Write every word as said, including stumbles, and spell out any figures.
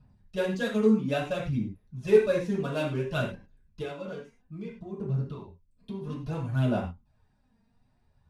त्यांच्याकडून यासाठी जे पैसे मला मिळतात त्यावरच मी पोट भरतो, तो वृद्ध म्हणाला.